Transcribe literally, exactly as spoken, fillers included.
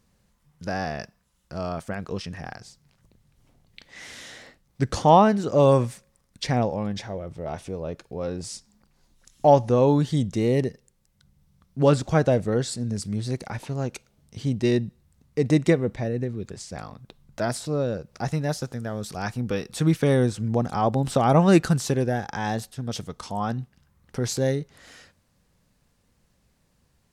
that uh, Frank Ocean has. The cons of Channel Orange, however, I feel like was, although he did, was quite diverse in his music, I feel like he did, it did get repetitive with his sound. That's the, I think that's the thing that was lacking. But to be fair, it's one album, so I don't really consider that as too much of a con per se.